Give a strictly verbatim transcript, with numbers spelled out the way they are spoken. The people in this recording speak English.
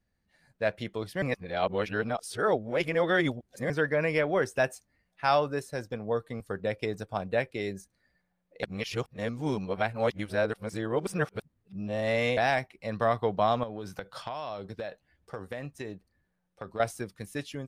that people experience now. You're not sure waking over, things are going to get worse. That's how this has been working for decades upon decades. Back, and Barack Obama was the cog that prevented progressive constituencies